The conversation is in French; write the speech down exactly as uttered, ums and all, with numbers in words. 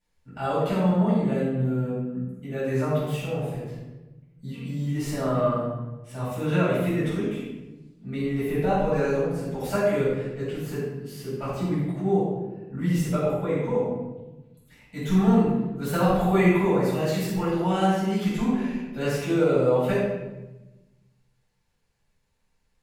À aucun moment il a une, hem, il a des intentions en fait. Il il c'est un c'est un faiseur, il fait des trucs, mais il les fait pas pour des raisons. C'est pour ça qu'il y a toute cette cette partie où il court. Lui, il sait pas pourquoi il court et tout le monde veut savoir pourquoi il court. Ils sont là: «Est-ce que c'est pour les droits civiques et tout?» parce que, heu, en fait